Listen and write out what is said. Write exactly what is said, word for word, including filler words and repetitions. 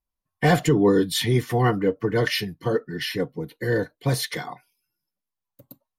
Afterwards, he formed a production partnership with Eric Pleskow.